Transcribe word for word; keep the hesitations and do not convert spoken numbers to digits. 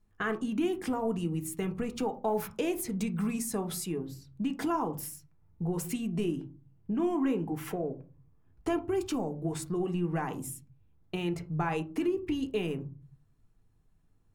and e dey cloudy with temperature of eight degrees Celsius. The clouds go still dey, no rain go fall, temperature go slowly rise, and by three p m